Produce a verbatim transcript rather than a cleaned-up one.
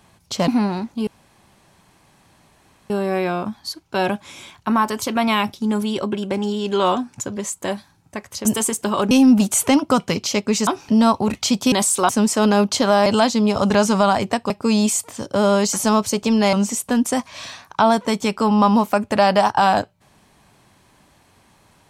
černý. Mm-hmm. Jo, jo, jo, super. A máte třeba nějaký nový oblíbený jídlo, co byste... Tak třeba jste si z toho odjím víc ten kotyč, jakože no určitě nesla. Jsem se ho naučila jedla, že mě odrazovala i tak jako jíst, uh, že jsem ho předtím nekonzistence, ale teď jako mám ho fakt ráda a